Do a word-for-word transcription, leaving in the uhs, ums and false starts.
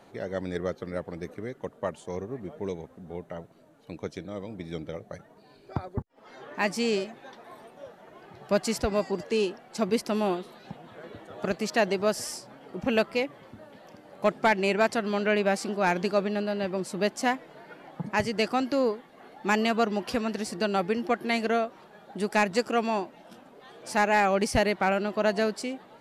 आगामी निर्वाचन में आप देखिए कोटपाड़ सहर विपुल भोट शंख चिन्ह और विजय जनता दल पाई। आज पच्चीसतम पूर्ति छब्बीसतम प्रतिष्ठा दिवस उपलक्षे कोटपाड़ निर्वाचन मंडलीवासी को हार्दिक अभिनंदन एवं शुभेच्छा। आज देखंतु माननीय मुख्यमंत्री श्री नवीन पट्टनायक जो कार्यक्रम सारा ओडिशा रे पालन करा जाउची